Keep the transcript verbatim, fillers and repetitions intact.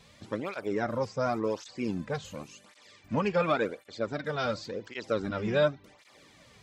española, que ya roza los cien casos. Mónica Álvarez, se acercan las fiestas de Navidad